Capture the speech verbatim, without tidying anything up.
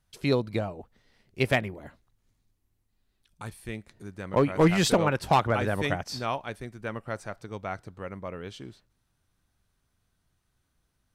field go, if anywhere? I think the Democrats. Or, or you just don't go, want to talk about I the Democrats? Think, no, I think the Democrats have to go back to bread and butter issues.